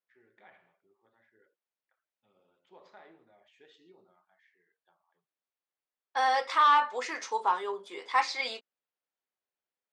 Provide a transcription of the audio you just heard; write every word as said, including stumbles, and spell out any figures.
是干什么？比如说它是呃做菜用的、学习用的，还是干嘛用的？呃，它不是厨房用具，它是一